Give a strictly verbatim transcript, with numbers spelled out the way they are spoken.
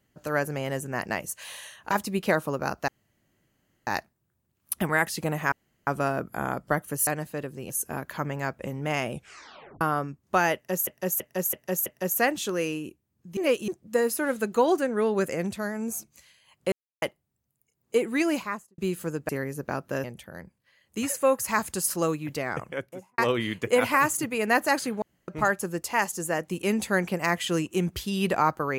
the resume and isn't that nice. I have to be careful about that. that. And we're actually going to have, have a, a breakfast benefit of these uh, coming up in May. Um, but es- es- es- es- essentially, the, the sort of the golden rule with interns is that it really has to be for the series about the intern. These folks have to slow you down. It, to ha- slow you down. It has to be. And that's actually one of the parts of the test is that the intern can actually impede operations.